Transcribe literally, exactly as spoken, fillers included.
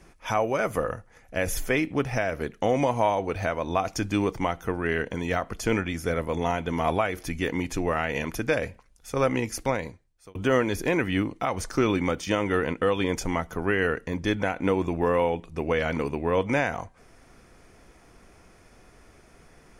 However, as fate would have it, Omaha would have a lot to do with my career and the opportunities that have aligned in my life to get me to where I am today. So let me explain. So during this interview, I was clearly much younger and early into my career and did not know the world the way I know the world now.